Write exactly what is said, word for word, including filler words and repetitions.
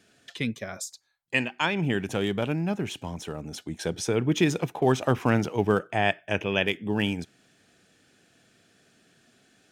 KingCast. And I'm here to tell you about another sponsor on this week's episode, which is, of course, our friends over at Athletic Greens.